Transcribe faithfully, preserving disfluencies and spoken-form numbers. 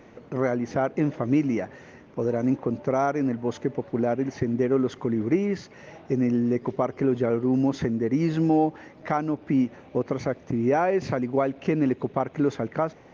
realizar en familia. Podrán encontrar en el Bosque Popular el Sendero Los Colibríes, en el Ecoparque Los Yarumos senderismo, canopy, otras actividades, al igual que en el Ecoparque Los Alcázares.